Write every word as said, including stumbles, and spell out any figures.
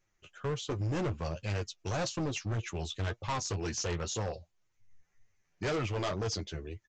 The curse of Nineveh and its blasphemous rituals can I possibly save us all? The others will not listen to me,